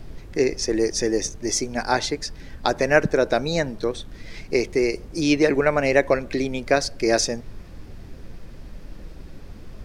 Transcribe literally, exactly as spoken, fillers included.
eh, se, le, se les designa AYEX, a tener tratamientos este, y de alguna manera con clínicas que hacen